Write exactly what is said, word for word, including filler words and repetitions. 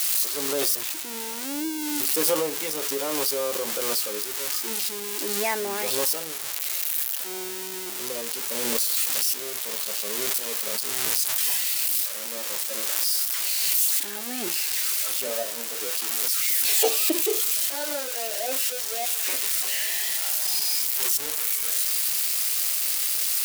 Por ejemplo este. Mm. Si usted solo empieza a tirar, no se va a romper las cabecitas. Uh-huh. Y ya no hay. Ya no salen. Mm. Mira, aquí tenemos así, por los arroyitos, otras así, para no romperlas. Ah, bueno. Vamos a llevar un poco de aquí más. Todo de este ya. Pues sí.